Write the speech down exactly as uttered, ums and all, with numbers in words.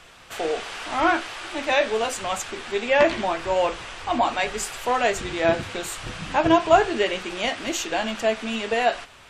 four. Alright, okay, well that's a nice quick video. My god, I might make this Friday's video because I haven't uploaded anything yet, and this should only take me about